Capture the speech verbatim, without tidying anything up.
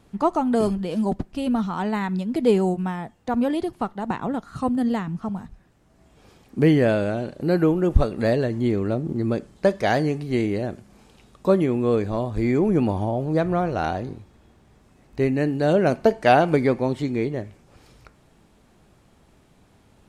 có con đường địa ngục khi mà họ làm những cái điều mà trong giáo lý Đức Phật đã bảo là không nên làm không ạ? Bây giờ nó đúng, Đức Phật để là nhiều lắm, nhưng mà tất cả những cái gì á, có nhiều người họ hiểu nhưng mà họ không dám nói lại. Thì nên nhớ là tất cả, bây giờ con suy nghĩ nè,